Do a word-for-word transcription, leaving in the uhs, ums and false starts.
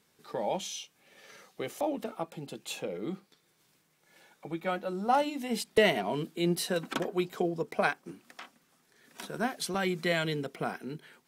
across. We'll fold that up into two, and we're going to lay this down into what we call the platen. So that's laid down in the platen.